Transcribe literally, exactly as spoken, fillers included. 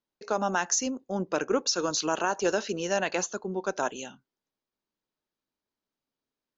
com a màxim un per grup segons la ràtio definida en aquesta convocatòria.